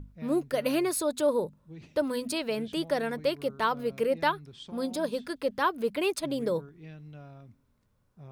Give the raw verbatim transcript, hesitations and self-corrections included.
मूं कॾहिं न सोचियो हो त मुंहिंजे वेनती करण ते किताब विक्रेता मुंहिंजो हिकु किताबु विकिणे छॾींदो।